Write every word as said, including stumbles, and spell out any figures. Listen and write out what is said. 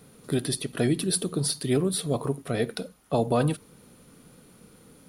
Открытость и правительство концентрируются вокруг проекта Албании.